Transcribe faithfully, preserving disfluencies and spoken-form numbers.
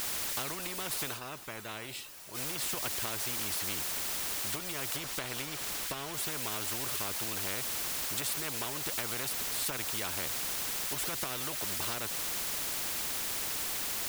अरुणिमा सिन्हा पैदाइश उन्नीस सौ अट्ठासी ईस्वी दुनिया की पहली पाँव से माजूर खातून है जिसने माउंट एवरेस्ट सर किया है। उसका ताल्लुक भारत